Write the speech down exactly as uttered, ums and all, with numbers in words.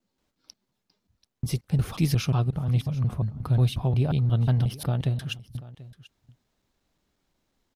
Sie können diese Frage gar nicht beantworten können, wo ich auch die anderen Rechtsgründe